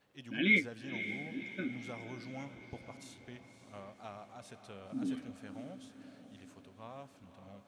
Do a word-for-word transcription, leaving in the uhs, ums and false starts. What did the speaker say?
Et du coup, Allez. Xavier Lambourg nous a rejoint pour participer euh, à, à, cette, à cette conférence. Il est photographe, notamment